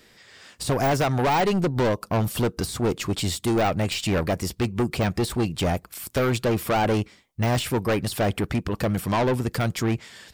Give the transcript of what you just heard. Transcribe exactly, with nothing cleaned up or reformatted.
So as I'm writing the book on Flip the Switch, which is due out next year, I've got this big boot camp this week, Jack. Thursday, Friday, Nashville Greatness Factory. People are coming from all over the country.